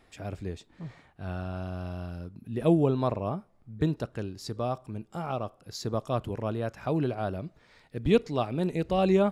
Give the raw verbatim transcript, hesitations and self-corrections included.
مش عارف ليش. آه لأول مرة بنتقل سباق من أعرق السباقات والراليات حول العالم، بيطلع من إيطاليا